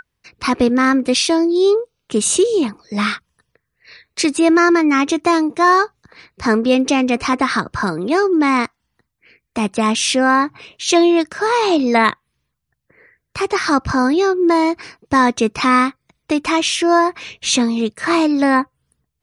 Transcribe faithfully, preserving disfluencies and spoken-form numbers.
他被妈妈的声音给吸引了。只见妈妈拿着蛋糕，旁边站着他的好朋友们，大家说生日快乐。他的好朋友们抱着他，对他说生日快乐。